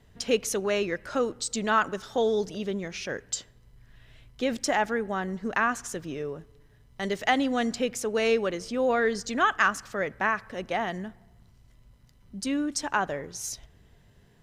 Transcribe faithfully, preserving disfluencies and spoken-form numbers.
takes away your coat, do not withhold even your shirt. Give to everyone who asks of you, and if anyone takes away what is yours, do not ask for it back again. Do to others